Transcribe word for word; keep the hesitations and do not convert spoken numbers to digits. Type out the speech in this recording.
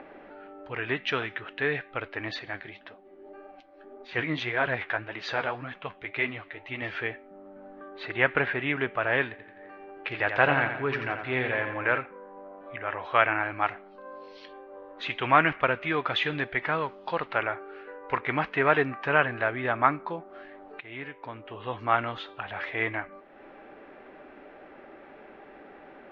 por el hecho de que ustedes pertenecen a Cristo. Si alguien llegara a escandalizar a uno de estos pequeños que tiene fe, sería preferible para él que le ataran al cuello una piedra de moler y lo arrojaran al mar. Si tu mano es para ti ocasión de pecado, córtala, porque más te vale entrar en la vida manco que ir con tus dos manos a la ajena.